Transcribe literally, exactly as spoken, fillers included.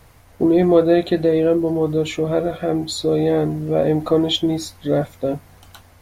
خونهی مادری که دقیقا با مادر شوهر همساین و امکانش نیست رفتم